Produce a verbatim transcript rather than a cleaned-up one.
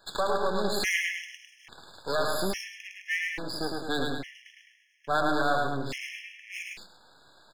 Para também é assim que certeza caminhávamos